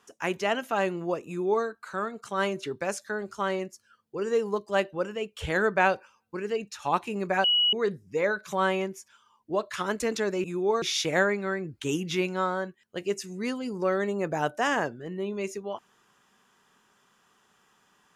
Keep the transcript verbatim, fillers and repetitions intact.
identifying what your current clients, your best current clients, what do they look like? What do they care about? What are they talking about? Who are their clients? What content are they you're sharing or engaging on? Like, it's really learning about them. And then you may say, well,